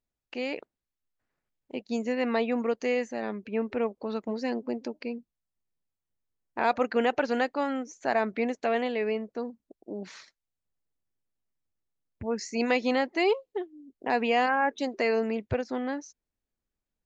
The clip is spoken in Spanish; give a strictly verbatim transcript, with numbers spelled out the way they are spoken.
que el quince de mayo un brote de sarampión, pero cosa, ¿cómo se dan cuenta o qué? Ah, porque una persona con sarampión estaba en el evento. Uf, pues sí, imagínate, había ochenta y dos mil personas.